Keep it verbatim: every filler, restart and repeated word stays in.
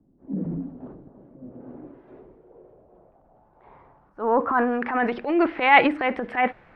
So kann, kann man sich ungefähr Israel zurzeit